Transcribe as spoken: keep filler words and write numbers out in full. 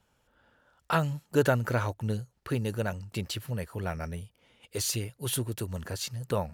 आं गोदान ग्राहकनो फैनो गोनां दिन्थिफुंनायखौ लानानै एसे उसु-खुथु मोनगासिनो दं।